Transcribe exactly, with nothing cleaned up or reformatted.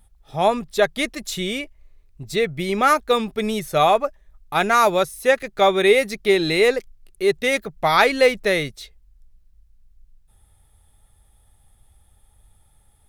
हम चकित छी जे बीमा कंपनीसभ अनावश्यक कवरेजके लेल एतेक पाइ लैत अछि।